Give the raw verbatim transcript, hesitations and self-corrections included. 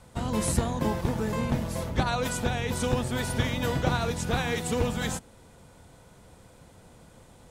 Gailiņš teica uz vistiņu, Gailiņš teica uz vistiņu.